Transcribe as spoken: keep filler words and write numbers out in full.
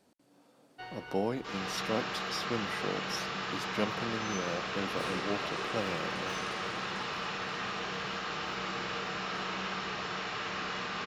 A boy in striped swim shorts is jumping in the air over a water play area.